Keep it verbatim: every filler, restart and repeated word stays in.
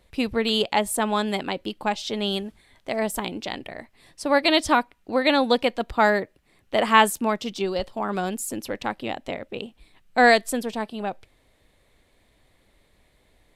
puberty as someone that might be questioning their assigned gender. So we're going to talk, we're going to look at the part that has more to do with hormones since we're talking about therapy, or since we're talking about